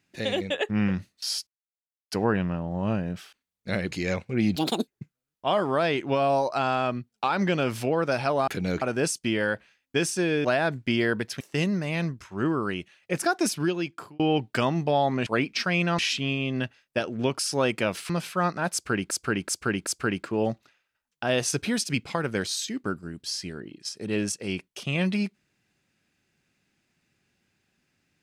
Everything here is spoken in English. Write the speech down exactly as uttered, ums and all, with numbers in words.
mm, story of my life. All right, Keo, what are you doing? All right, well, um, I'm going to vor the hell out, out of this beer. This is lab beer between Thin Man Brewery. It's got this really cool gumball freight train machine that looks like a from the front. That's pretty, pretty, pretty, pretty cool. Uh, this appears to be part of their Supergroup series. It is a candy